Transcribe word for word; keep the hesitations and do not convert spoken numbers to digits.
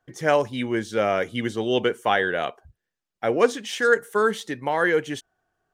could tell he was uh, he was a little bit fired up. I wasn't sure at first. Did Mario just